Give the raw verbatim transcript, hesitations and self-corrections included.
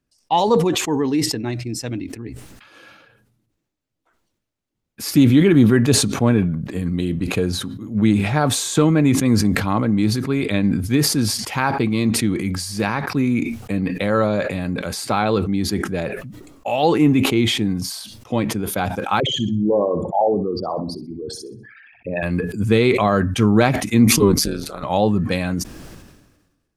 all of which were released in nineteen seventy-three. Steve, you're going to be very disappointed in me because we have so many things in common musically, and this is tapping into exactly an era and a style of music that all indications point to the fact that I should love all of those albums that you listed. And they are direct influences on all the bands